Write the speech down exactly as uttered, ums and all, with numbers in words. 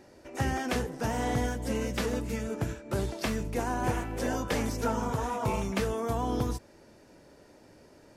An advantage of you, but you got to be strong.